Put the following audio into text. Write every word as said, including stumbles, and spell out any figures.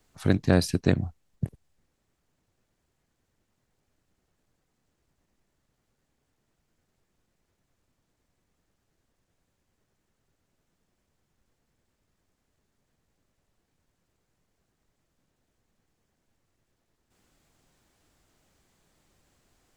frente a este tema?